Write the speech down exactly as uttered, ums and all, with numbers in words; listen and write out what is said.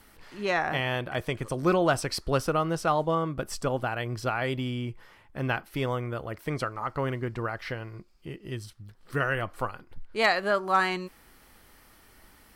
Yeah. And I think it's a little less explicit on this album, but still that anxiety and that feeling that like things are not going in a good direction is very upfront. Yeah, the line,